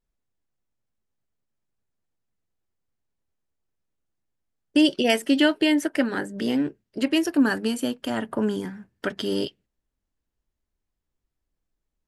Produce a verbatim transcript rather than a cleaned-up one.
Sí, y es que yo pienso que más bien, yo pienso que más bien sí hay que dar comida, porque